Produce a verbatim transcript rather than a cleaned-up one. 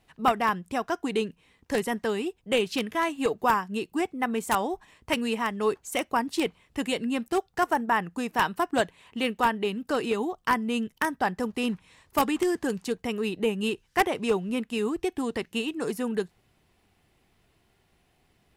bảo đảm theo các quy định. Thời gian tới, để triển khai hiệu quả nghị quyết năm mươi sáu, Thành ủy Hà Nội sẽ quán triệt thực hiện nghiêm túc các văn bản quy phạm pháp luật liên quan đến cơ yếu, an ninh, an toàn thông tin. Phó Bí thư Thường trực Thành ủy đề nghị các đại biểu nghiên cứu tiếp thu thật kỹ nội dung được